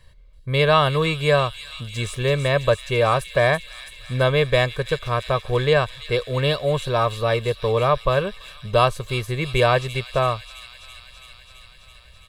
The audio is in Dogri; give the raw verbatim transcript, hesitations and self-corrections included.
में र्हान होई गेआ जिसलै में बच्चे आस्तै नमें बैंक च खाता खोह्ल्लेआ ते उ'नें हौसला अफजाई दे तौरा पर दस फीसदी ब्याज दित्ता।